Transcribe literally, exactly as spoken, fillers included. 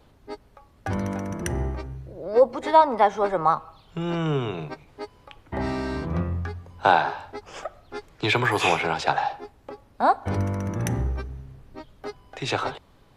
我不知道你在说什么。嗯。哎，你什么时候从我身上下来？啊？地下很。